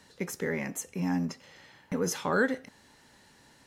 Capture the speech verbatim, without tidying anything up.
experience. And it was hard.